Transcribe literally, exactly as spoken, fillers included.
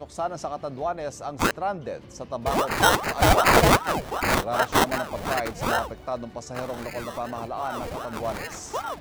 Tuksana sa Catanduanes ang stranded sa Tabaco Port Island. Rarasyon naman ang pagkain sa mga apektadong pasaherong lokal na pamahalaan ng Catanduanes.